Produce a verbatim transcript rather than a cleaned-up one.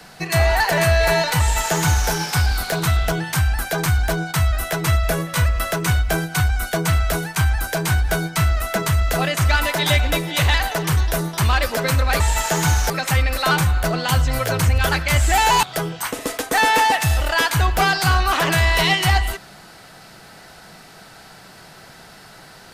और इस गाने की लेखनी की है हमारे भूपेंद्र भाई कसाई नंगला और लाल सिंह गुर्जर सिंगाड़ा। कैसे